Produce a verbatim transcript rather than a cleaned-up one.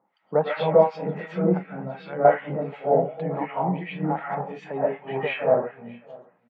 Restaurants in Italy and Australia do not usually practice table sharing.